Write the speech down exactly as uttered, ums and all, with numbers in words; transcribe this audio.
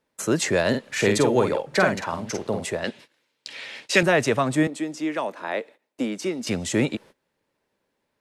词权，谁就握有战场主动权。现在解放军军机绕台，抵近警巡。